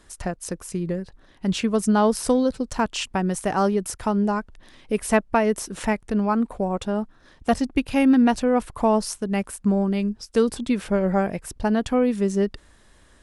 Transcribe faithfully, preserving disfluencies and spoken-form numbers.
had succeeded, and she was now so little touched by Mister Elliot's conduct, except by its effect in one quarter, that it became a matter of course the next morning still to defer her explanatory visit